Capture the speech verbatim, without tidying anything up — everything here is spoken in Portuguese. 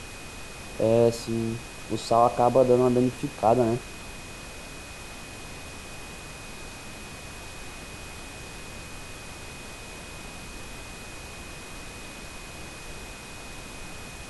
É, sim. O sal acaba dando uma danificada, né?